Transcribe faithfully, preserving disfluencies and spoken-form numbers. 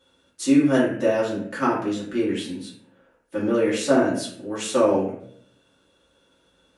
two hundred thousand copies of Peterson's Familiar Science were sold.